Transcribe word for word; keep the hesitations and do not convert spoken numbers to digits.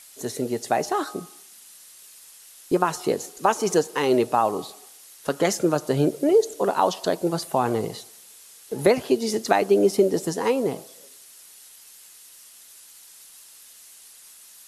Das sind hier zwei Sachen. Ja, was jetzt? Was ist das eine, Paulus? Vergessen, was da hinten ist oder ausstrecken, was vorne ist? Welche dieser zwei Dinge sind es das eine?